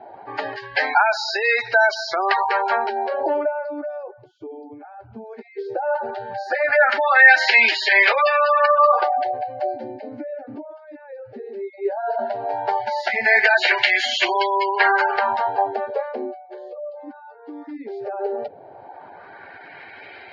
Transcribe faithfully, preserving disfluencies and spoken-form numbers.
Aceitação. Sou naturista, sem vergonha, sim, senhor. Vergonha eu teria se negasse o que sou. Sou naturista.